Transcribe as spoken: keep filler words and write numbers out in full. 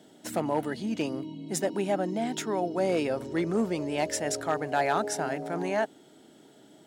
from overheating is that we have a natural way of removing the excess carbon dioxide from the atmosphere.